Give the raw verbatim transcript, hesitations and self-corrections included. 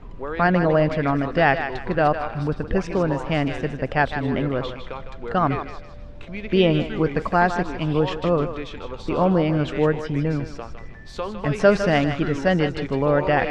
Finding a lantern on the deck, took it up, and with a pistol in his hand he said to the captain in English, "Come," being, with the classic English oath, the only English words he knew. And so saying, he descended to the lower deck.